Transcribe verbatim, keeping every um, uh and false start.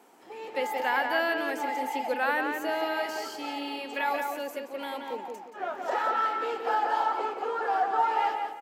pe stradă, nu mă simt în siguranță și vreau să se pună punct.